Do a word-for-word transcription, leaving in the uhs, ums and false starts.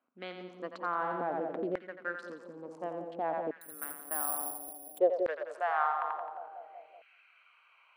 Many's the time I repeated the verses in the seventh chapter to myself, just for the sound.